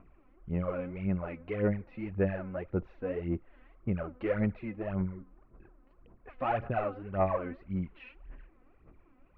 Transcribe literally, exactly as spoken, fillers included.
You know what I mean? Like, guarantee them, like, let's say, you know, guarantee them five thousand dollars each